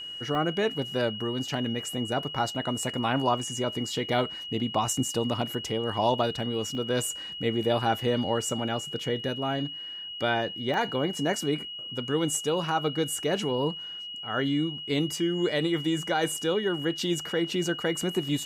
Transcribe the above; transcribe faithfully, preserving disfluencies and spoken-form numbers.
Bergeron a bit with the Bruins trying to mix things up with Pastrnak on the second line. We'll obviously see how things shake out. Maybe Boston's still in the hunt for Taylor Hall by the time you listen to this. Maybe they'll have him or someone else at the trade deadline. But yeah, going into next week, the Bruins still have a good schedule. Are you into any of these guys still? Your Richies, Krejcis, or Craig Smith? If you